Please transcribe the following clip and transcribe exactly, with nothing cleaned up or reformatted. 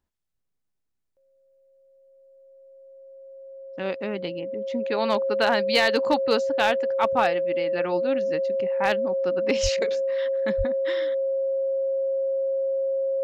Ö- Öyle geliyor. Çünkü o noktada hani bir yerde kopuyorsak artık apayrı bireyler oluyoruz ya. Çünkü her noktada değişiyoruz.